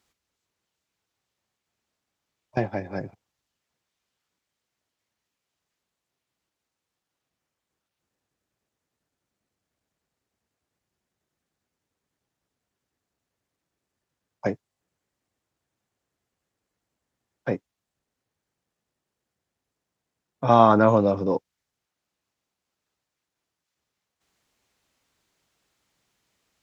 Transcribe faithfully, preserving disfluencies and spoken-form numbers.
はいはいはい。はい。はい。ああ、なるほどなるほど。